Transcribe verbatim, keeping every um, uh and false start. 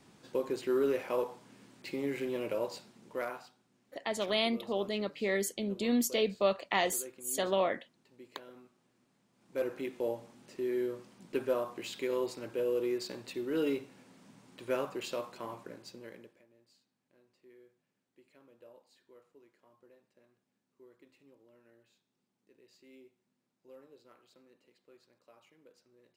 The book is to really help teenagers and young adults grasp as a land holding appears in Doomsday Book as Selord. To become better people, to develop their skills and abilities, and to really develop their self-confidence and their independence, and to become adults who are fully competent and who are continual learners. That they see learning is not just something that takes place in a classroom, but something that